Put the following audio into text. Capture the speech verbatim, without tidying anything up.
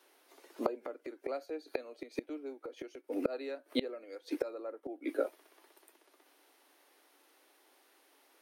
Va impartir classes en els instituts d'educació secundària i a la Universitat de la República.